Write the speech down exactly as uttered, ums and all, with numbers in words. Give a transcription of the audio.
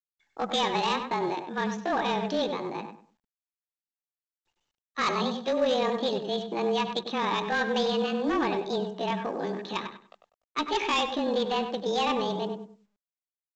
och överätande var så övertygande. Alla historier om tillfrisknanden jag fick höra gav mig en enorm inspiration och kraft. Att jag själv kunde identifiera mig med